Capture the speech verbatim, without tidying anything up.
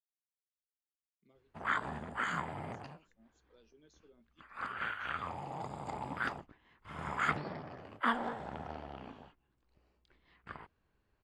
Marie à la jeunesse olympique.